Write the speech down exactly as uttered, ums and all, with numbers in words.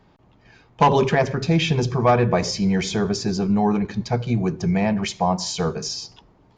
Public transportation is provided by Senior Services of Northern Kentucky with demand response service.